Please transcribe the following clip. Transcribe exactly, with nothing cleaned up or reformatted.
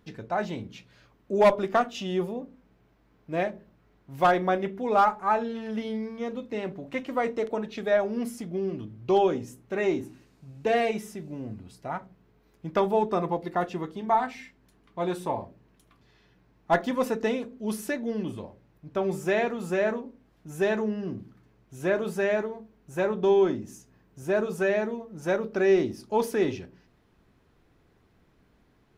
tá, gente? O aplicativo, né, vai manipular a linha do tempo. O que que vai ter quando tiver um segundo, dois, três, dez segundos, tá? Então, voltando para o aplicativo aqui embaixo, olha só. Aqui você tem os segundos, ó. Então, zero zero zero um, zero zero zero dois, zero zero zero três, ou seja,